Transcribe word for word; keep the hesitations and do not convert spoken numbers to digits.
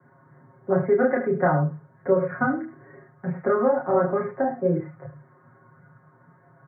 La seva capital, Tórshavn, es troba a la costa est.